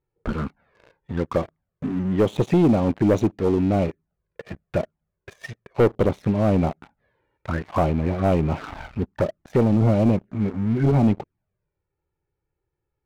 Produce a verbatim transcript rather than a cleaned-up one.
joka, jossa siinä on kyllä sitten ollut näin, että oopperassa on aina, tai aina ja aina, mutta siellä on yhä enemmän, yhä niin kuin